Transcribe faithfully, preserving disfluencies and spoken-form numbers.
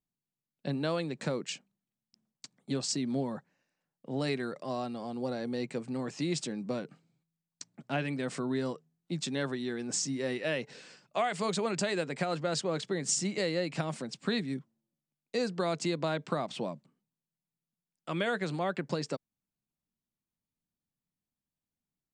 and knowing the coach, you'll see more later on on what I make of Northeastern, but I think they're for real each and every year in the C A A. All right, folks, I want to tell you that the College Basketball Experience C A A Conference Preview is brought to you by PropSwap, America's marketplace to